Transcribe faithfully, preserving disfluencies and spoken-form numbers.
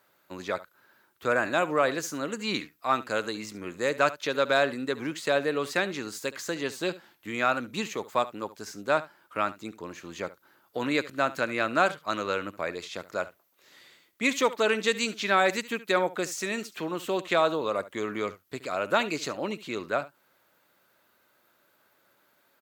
alacak. Törenler burayla sınırlı değil. Ankara'da, İzmir'de, Datça'da, Berlin'de, Brüksel'de, Los Angeles'ta, kısacası dünyanın birçok farklı noktasında Hrant Dink konuşulacak. Onu yakından tanıyanlar anılarını paylaşacaklar. Birçoklarınca Dink cinayeti Türk demokrasisinin turnusol kağıdı olarak görülüyor. Peki aradan geçen on iki yılda